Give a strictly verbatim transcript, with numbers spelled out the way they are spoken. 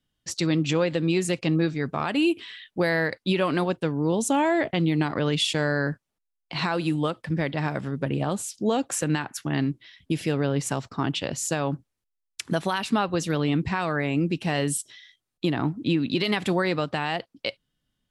to enjoy the music and move your body, where you don't know what the rules are and you're not really sure how you look compared to how everybody else looks. And that's when you feel really self-conscious. So the flash mob was really empowering because, you know, you, you didn't have to worry about that. It,